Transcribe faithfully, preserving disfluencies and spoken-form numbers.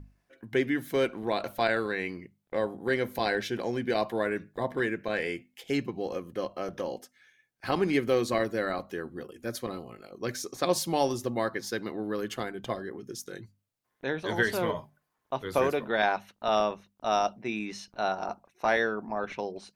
Babyfoot Fire Ring or Ring of Fire should only be operated operated by a capable adult. How many of those are there out there, really? That's what I want to know. Like, how small is the market segment we're really trying to target with this thing? There's They're also very small. a There's photograph of uh, these uh, fire marshals